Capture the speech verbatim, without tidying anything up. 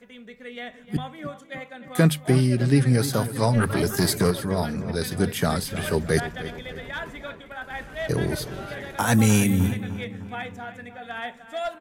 Going to be leaving yourself vulnerable if this goes wrong. There's a good chance that you'll base kills. I mean...